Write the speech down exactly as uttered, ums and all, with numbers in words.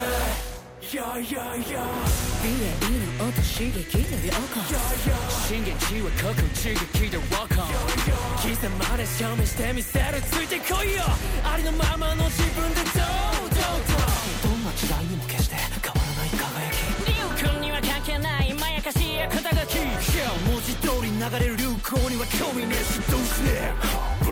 ビールの音刺激の予感震源地はここ刺激で Welcome 貴様で証明してみせるついてこいよありのままの自分でどうどうどんな時代にも決して変わらない輝き流君には関係ないまやかしや肩書き文字通り流れる流行には興味ねえしどうしねえ